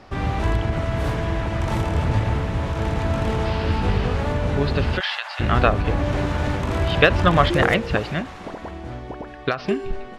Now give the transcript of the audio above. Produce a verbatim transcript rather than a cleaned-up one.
Wo ist der Fisch jetzt hin? Ah, da, okay. Ich werde es nochmal schnell einzeichnen lassen.